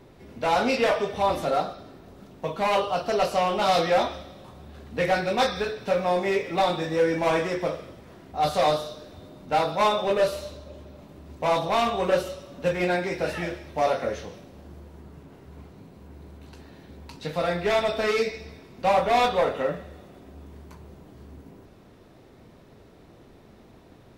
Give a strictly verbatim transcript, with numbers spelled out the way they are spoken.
د امیر یعقوب خان سره په کال اتلس سوه نهه اویا د ګندمک تر نامې لاندې د یوې معاهدې پر اساس د افغان ولس په افغان ولس د بېننګۍ تصویر خپاره کړی شو چې فرنګیانو ته یې دا ډاډ ورکړ